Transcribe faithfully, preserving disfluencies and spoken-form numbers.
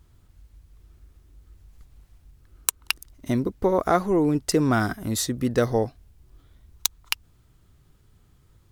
Mbepɔ ahorow ntam a nsu bi da hɔ.